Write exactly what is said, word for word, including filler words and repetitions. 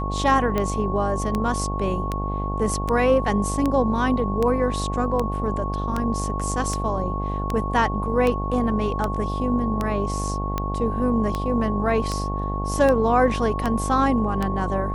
Shattered as he was and must be, this brave and single-minded warrior struggled for the time successfully with that great enemy of the human race, to whom the human race so largely consign one another.